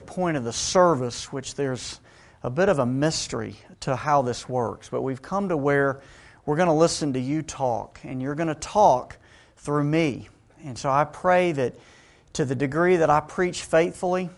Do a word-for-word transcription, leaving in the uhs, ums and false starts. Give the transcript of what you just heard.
point of the service, which there's a bit of a mystery to how this works, but we've come to where we're going to listen to you talk, and you're going to talk through me. And so I pray that to the degree that I preach faithfully,